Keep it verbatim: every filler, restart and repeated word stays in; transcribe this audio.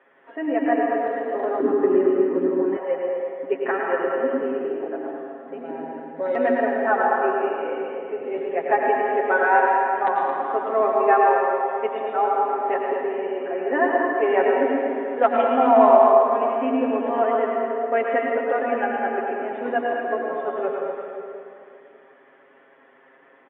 Quindi a fare questo volume di cambio di principi. E me preguntaba si acá quieren separar, nosotros digamos, es una obra de calidad, que a veces los mismos municipios o todo a veces puede ser que otorguen una pequeña ayuda, porque nosotros